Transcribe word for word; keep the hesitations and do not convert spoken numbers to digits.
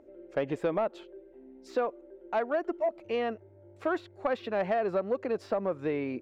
Thank you so much. So I read the book, and first question I had is I'm looking at some of the